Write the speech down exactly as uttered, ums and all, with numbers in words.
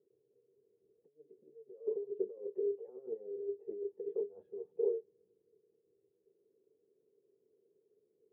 developed a counter-narrative to the official national story.